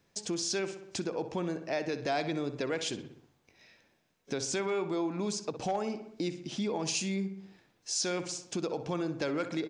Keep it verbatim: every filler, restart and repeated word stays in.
to serve to the opponent at the diagonal direction. The server will lose a point if he or she serves to the opponent directly